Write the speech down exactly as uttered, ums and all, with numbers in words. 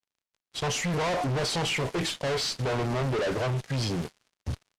S'ensuivra une ascension express dans le monde de la grande cuisine.